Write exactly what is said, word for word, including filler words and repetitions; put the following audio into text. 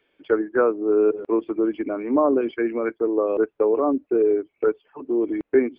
specializează produse de origine animală și aici mă refer la restaurante, fast food-uri, pensii